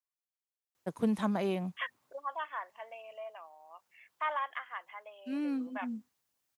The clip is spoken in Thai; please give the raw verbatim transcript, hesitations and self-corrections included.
แต่คุณทำเอง ร้านอาหารทะเลเลยเหรอ? ถ้าร้านอาหารทะเล อืหรือแบบ ม